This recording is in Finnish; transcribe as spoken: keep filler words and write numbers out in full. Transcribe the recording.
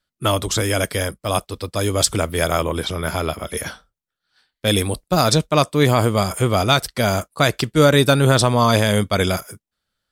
nautuksen jälkeen pelattu tota Jyväskylän vierailu oli sellainen hälläväliä peli, mutta pääasiassa pelattu ihan hyvää, hyvää lätkää. Kaikki pyörii tämän yhden saman aiheen ympärillä.